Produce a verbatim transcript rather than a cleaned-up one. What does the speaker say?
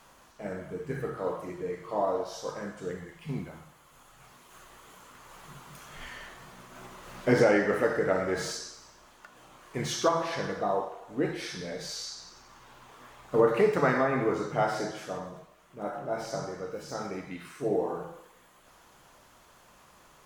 and the difficulty they cause for entering the kingdom. As I reflected on this instruction about richness, what came to my mind was a passage from, not last Sunday, but the Sunday before,